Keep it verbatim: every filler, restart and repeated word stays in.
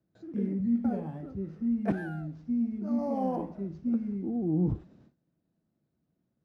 Mi piace, sì, sì, mi piace, sì. Uh.